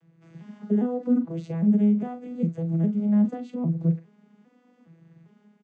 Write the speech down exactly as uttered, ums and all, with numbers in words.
Alături cu și Andrei Gabrieliță, bună dimineața și mă bucur